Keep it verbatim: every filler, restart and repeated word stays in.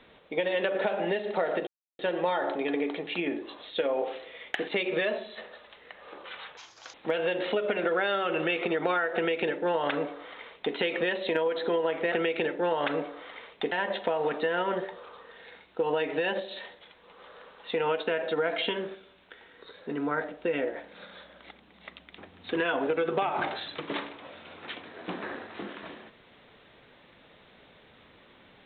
you're going to end up cutting this part that's unmarked, and you're going to get confused. So you take this, rather than flipping it around and making your mark and making it wrong, you take this, you know it's going like that and making it wrong. You attach, follow it down, go like this, so you know it's that direction, then you mark it there. So now we go to the box.